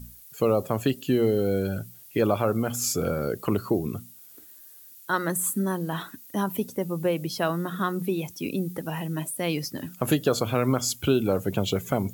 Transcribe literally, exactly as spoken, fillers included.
För att han fick ju hela Hermes kollektion. Ja men snälla, han fick det på baby shower, men han vet ju inte vad Hermes är just nu. Han fick alltså Hermes-prylar för kanske femtio